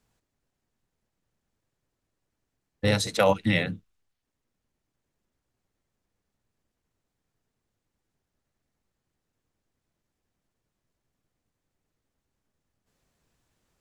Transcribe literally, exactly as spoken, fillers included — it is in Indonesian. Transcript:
Yang si cowoknya ya.